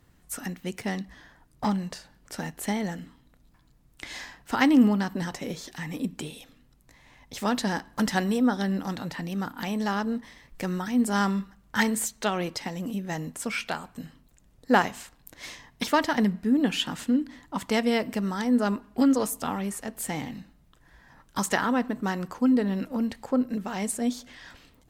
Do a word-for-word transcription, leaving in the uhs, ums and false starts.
zu entwickeln und zu erzählen. Vor einigen Monaten hatte ich eine Idee. Ich wollte Unternehmerinnen und Unternehmer einladen, gemeinsam ein Storytelling-Event zu starten. Live. Ich wollte eine Bühne schaffen, auf der wir gemeinsam unsere Stories erzählen. Aus der Arbeit mit meinen Kundinnen und Kunden weiß ich,